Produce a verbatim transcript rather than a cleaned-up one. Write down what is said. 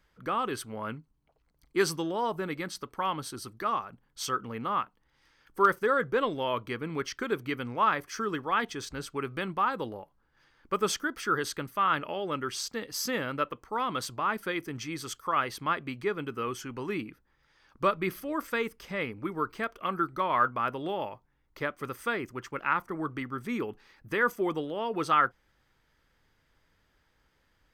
God is one. Is the law then against the promises of God? Certainly not. For if there had been a law given which could have given life, truly righteousness would have been by the law. But the Scripture has confined all under sin, that the promise by faith in Jesus Christ might be given to those who believe. But before faith came, we were kept under guard by the law, kept for the faith which would afterward be revealed. Therefore the law was our